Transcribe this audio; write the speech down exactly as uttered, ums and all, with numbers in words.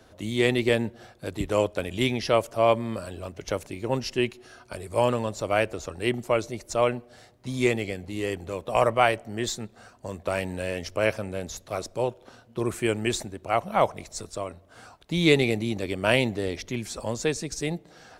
Diejenigen, die dort eine Liegenschaft haben, ein landwirtschaftliches Grundstück, eine Wohnung und so weiter, sollen ebenfalls nicht zahlen. Diejenigen, die eben dort arbeiten müssen und einen entsprechenden Transport durchführen müssen, die brauchen auch nichts zu zahlen. Diejenigen, die in der Gemeinde Stilfs ansässig sind,